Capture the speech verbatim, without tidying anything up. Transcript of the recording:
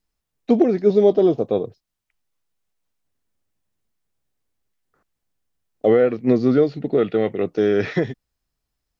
Tú por si acaso mátalos a todos. A ver, nos desviamos un poco del tema, pero te,